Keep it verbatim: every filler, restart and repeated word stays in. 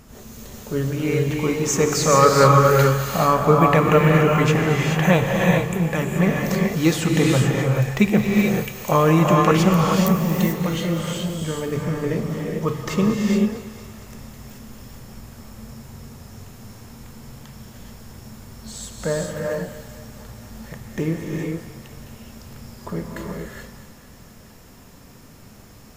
कोई भी एज, कोई भी सेक्स और आ, कोई भी टेम्परामेंट जो पेशेंट है इन टाइप में ये सूटेबल है, ठीक है। और ये जो पर्सन ये पर्सन जो हमें देखने मिले वो थिन स्पेयर एक्टिव क्विक